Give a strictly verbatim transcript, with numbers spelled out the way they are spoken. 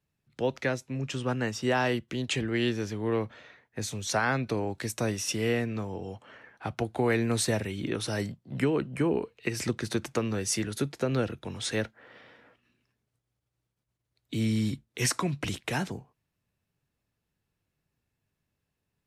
podcast, muchos van a decir, ay, pinche Luis, de seguro es un santo, o qué está diciendo, o a poco él no se ha reído. O sea, yo, yo es lo que estoy tratando de decir, lo estoy tratando de reconocer. Y es complicado.